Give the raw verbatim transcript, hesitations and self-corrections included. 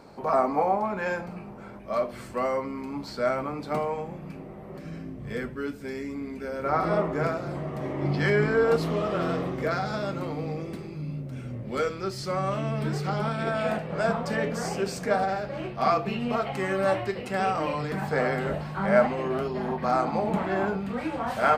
By morning, up from San Antonio, everything that I've got is just what I've got on. When the sun is high, that Texas sky, I'll be bucking at the county fair. Amarillo by morning.